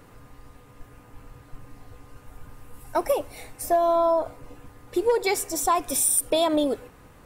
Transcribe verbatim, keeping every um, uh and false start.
Okay, so people just decide to spam me with